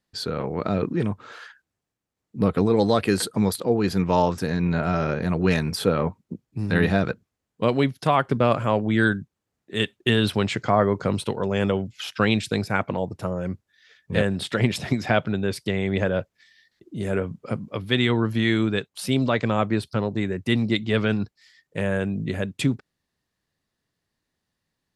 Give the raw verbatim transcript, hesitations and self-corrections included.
So, uh, you know, look, a little luck is almost always involved in uh, in a win. So mm-hmm. there you have it. Well, we've talked about how weird it is when Chicago comes to Orlando. Strange things happen all the time, yeah. and strange things happen in this game. You had a you had a, a, a video review that seemed like an obvious penalty that didn't get given, and you had two